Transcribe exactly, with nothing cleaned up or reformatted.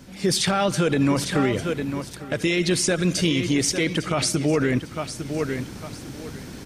His childhood in North Korea. At the age of seventeen, he escaped across the border.